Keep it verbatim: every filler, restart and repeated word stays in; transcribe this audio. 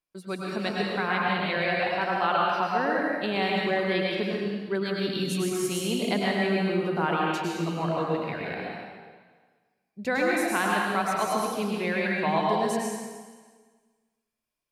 would commit the crime in an area that had a lot of cover and where they couldn't really be easily seen, and then they would move the body to a more open area. During this time, the press also became very involved in this